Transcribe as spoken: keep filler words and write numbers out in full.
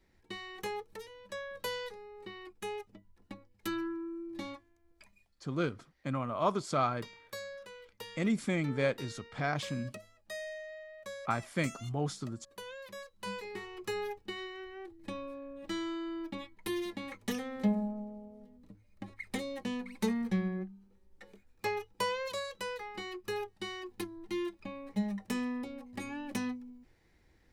to live. And on the other side, anything that is a passion, I think most of the time,